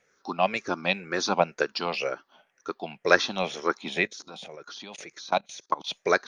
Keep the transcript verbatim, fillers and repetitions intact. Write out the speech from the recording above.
Econòmicament més avantatjosa, que compleixen els requisits de selecció fixats pels plecs